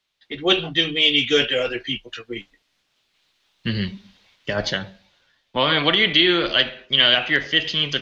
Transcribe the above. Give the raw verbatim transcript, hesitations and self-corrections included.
it wouldn't do me any good to other people to read it. Mm-hmm. Gotcha. Well, I mean, what do you do, like, you know, after your fifteenth or